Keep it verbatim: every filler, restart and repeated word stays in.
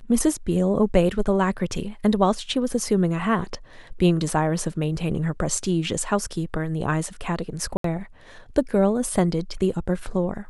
Missus Beale obeyed with alacrity, and whilst she was assuming a hat, being desirous of maintaining her prestige as housekeeper in the eyes of Cadogan Square, the girl ascended to the upper floor.